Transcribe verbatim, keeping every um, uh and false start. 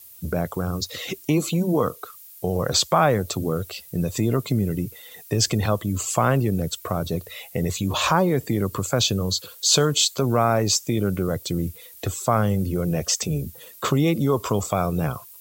backgrounds. If you work or aspire to work in the theater community, this can help you find your next project. And if you hire theater professionals, search the Rise Theater Directory to find your next team. Create your profile now.